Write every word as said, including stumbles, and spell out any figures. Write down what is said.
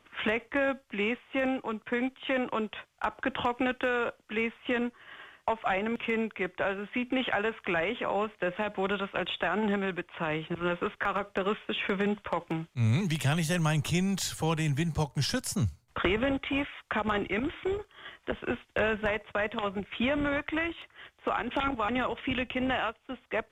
Flecke, Bläschen und Pünktchen und abgetrocknete Bläschen auf einem Kind gibt. Also es sieht nicht alles gleich aus, deshalb wurde das als Sternenhimmel bezeichnet. Und das ist charakteristisch für Windpocken. Mhm. Wie kann ich denn mein Kind vor den Windpocken schützen? Präventiv kann man impfen. Das ist äh, seit zweitausendvier möglich. Zu Anfang waren ja auch viele Kinderärzte skeptisch.